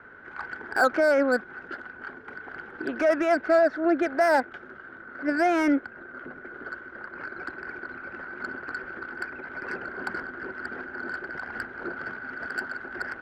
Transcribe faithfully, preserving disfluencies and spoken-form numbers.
Okay, well, you're gonna be able to tell us when we get back to the van.